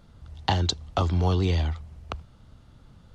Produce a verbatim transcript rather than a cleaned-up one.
and of Molière.